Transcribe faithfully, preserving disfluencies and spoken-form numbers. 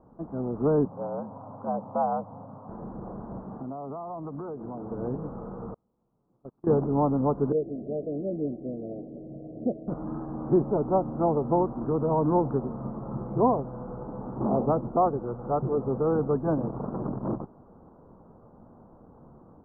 I think I was raised there, that fast. And I was out on the bridge one day. A kid wondering what to do and said an Indian came in. He said, let's build a boat and go down road. Sure. Uh, that started it. That was the very beginning.